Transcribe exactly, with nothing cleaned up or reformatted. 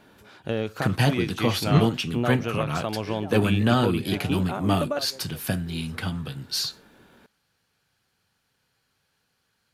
Compared with the cost of launching a print product, there were no economic moats to defend the incumbents.